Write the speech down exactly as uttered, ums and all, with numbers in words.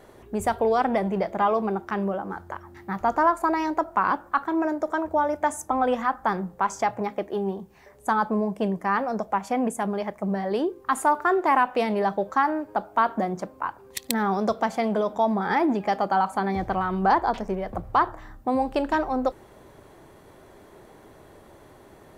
bisa keluar dan tidak terlalu menekan bola mata. Nah, tata laksana yang tepat akan menentukan kualitas penglihatan pasca penyakit ini. Sangat memungkinkan untuk pasien bisa melihat kembali, asalkan terapi yang dilakukan tepat dan cepat. Nah, untuk pasien glaukoma, jika tata laksananya terlambat atau tidak tepat, memungkinkan untuk